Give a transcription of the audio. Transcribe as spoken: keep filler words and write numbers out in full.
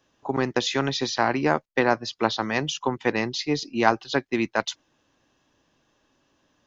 Documentació necessària per a desplaçaments, conferències i altres activitats.